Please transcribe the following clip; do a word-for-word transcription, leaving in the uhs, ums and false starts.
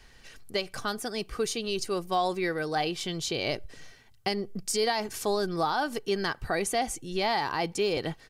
They're constantly pushing you to evolve your relationship. And did I fall in love in that process? Yeah, I did.